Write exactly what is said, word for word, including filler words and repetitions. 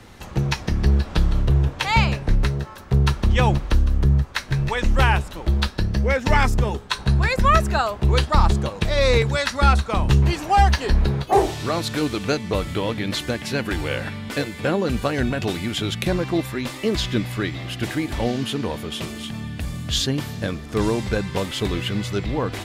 Hey! Yo, where's Roscoe? Where's Roscoe? Where's Roscoe? Where's Roscoe? Hey, where's Roscoe? He's working! Roscoe the bedbug dog inspects everywhere, and Bell Environmental uses chemical-free Instant Freeze to treat homes and offices. Safe and thorough bedbug solutions that work